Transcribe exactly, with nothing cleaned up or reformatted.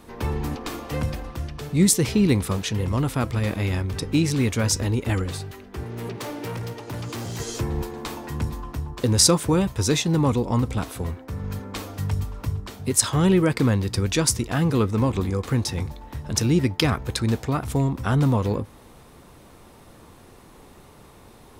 Use the healing function in Monofab Player A M to easily address any errors. In the software, position the model on the platform. It's highly recommended to adjust the angle of the model you're printing and to leave a gap between the platform and the model